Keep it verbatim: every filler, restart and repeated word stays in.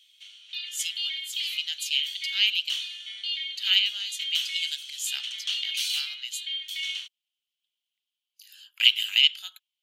Sie wollen sich finanziell beteiligen, teilweise mit ihren Gesamtersparnissen. Eine Heilpraktiker